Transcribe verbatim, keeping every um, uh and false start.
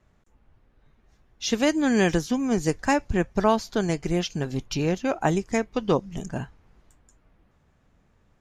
Še vedno ne razumem, zakaj preprosto ne greš na večerjo ali kaj podobnega.